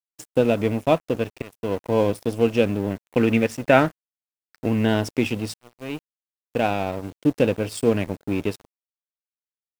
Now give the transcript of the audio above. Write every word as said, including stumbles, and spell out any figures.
l'abbiamo fatto perché sto, co- sto svolgendo con l'università una specie di survey tra tutte le persone con cui riesco